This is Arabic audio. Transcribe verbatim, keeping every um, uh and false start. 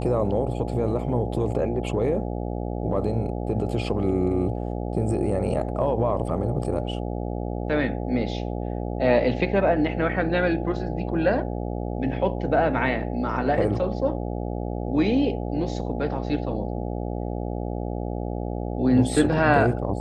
كده على النار، تحط فيها اللحمه وتفضل تقلب شويه، وبعدين تبدا تشرب ال... تنزل يعني اه بعرف اعملها ما تقلقش. تمام ماشي. آه الفكره بقى ان احنا واحنا بنعمل البروسيس دي كلها بنحط بقى معاه معلقه حلو. صلصه ونص كوبايه عصير طماطم، نص ونسيبها كوبايه